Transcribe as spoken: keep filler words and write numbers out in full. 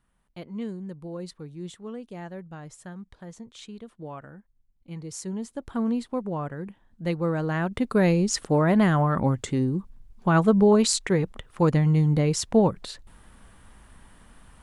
At noon the boys were usually gathered by some pleasant sheet of water, and as soon as the ponies were watered, they were allowed to graze for an hour or two while the boys stripped for their noonday sports.